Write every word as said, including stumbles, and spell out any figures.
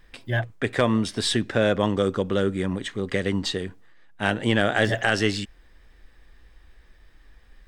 yeah. becomes the superb Ongogoblogium, which we'll get into. And, you know, as yeah. as is